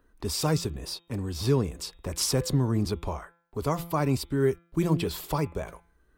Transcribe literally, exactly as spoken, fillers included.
decisiveness, and resilience that sets Marines apart. With our fighting spirit, we don't just fight battle.